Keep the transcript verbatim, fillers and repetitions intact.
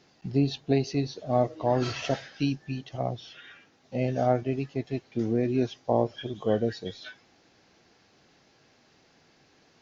These places are called Shakti Peethas and are dedicated to various powerful goddesses.